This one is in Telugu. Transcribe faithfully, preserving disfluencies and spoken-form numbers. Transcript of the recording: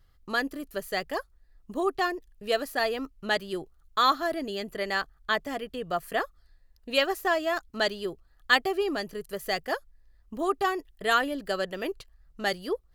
మంత్రిత్వ శాఖ, భూటాన్ వ్యవసాయం మరియు ఆహార నియంత్రణ అథారిటీ బఫ్రా, వ్యవసాయ మరియు అటవీ మంత్రిత్వ శాఖ, భూటాన్ రాయల్ గవర్నమెంట్ మరియు